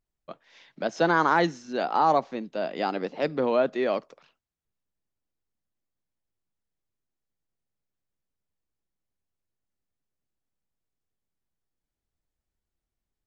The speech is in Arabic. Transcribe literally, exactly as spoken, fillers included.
بس انا انا عايز اعرف انت يعني بتحب هوايات ايه اكتر؟